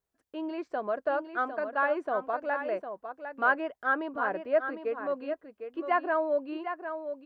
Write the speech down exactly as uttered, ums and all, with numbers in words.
English समर्थक आमकां गाळी संवपाक लागले. मागीर आमी भारतीय क्रिकेट मोगी कित्याक रावूं ओगी?